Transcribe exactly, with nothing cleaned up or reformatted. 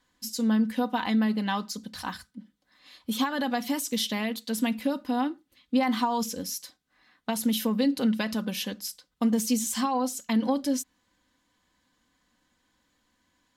zu meinem Körper einmal genau zu betrachten. Ich habe dabei festgestellt, dass mein Körper wie ein Haus ist, was mich vor Wind und Wetter beschützt und dass dieses Haus ein Ort ist,